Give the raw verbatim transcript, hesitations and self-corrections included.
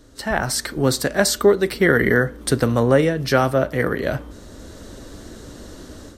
Task was to escort the carrier to the Malaya-Java area.